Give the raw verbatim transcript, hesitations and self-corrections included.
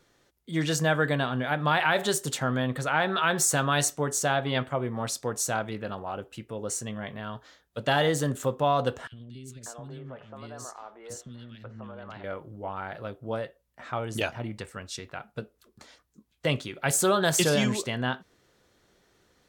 you're just never going to under my, I've just determined, cause I'm, I'm semi sports savvy. I'm probably more sports savvy than a lot of people listening right now, but that is in football, the penalties, like some of them, like some of them are obvious, but some of them I have why, like what, how does, yeah. how do you differentiate that? But thank you. I still don't necessarily you, understand that.